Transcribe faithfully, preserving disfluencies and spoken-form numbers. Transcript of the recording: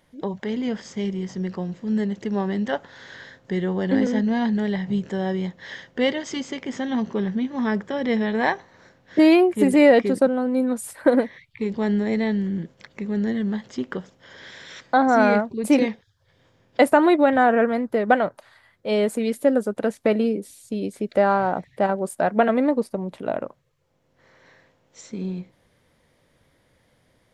O peli o serie, se me confunde en este momento. Pero bueno, esas Ujú. nuevas no las vi todavía. Pero sí sé que son los, con los mismos actores, ¿verdad? Sí, sí, Que, sí, de hecho que, son los mismos. que cuando eran, que cuando eran más chicos. Sí, Ajá, sí, escuché. está muy buena realmente. Bueno, eh, si viste las otras pelis, sí, sí te va, te va a gustar. Bueno, a mí me gustó mucho, la verdad. Sí.